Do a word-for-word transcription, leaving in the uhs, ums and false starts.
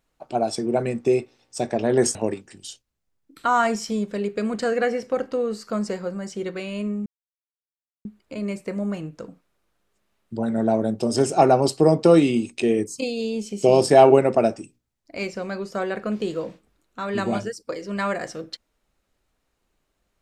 para seguramente sacarle el mejor incluso. Ay, sí, Felipe, muchas gracias por tus consejos, me sirven en este momento. Bueno, Laura, entonces hablamos pronto y que Sí, sí, todo sí, sea bueno para ti. eso me gustó hablar contigo. Hablamos Igual. después, un abrazo.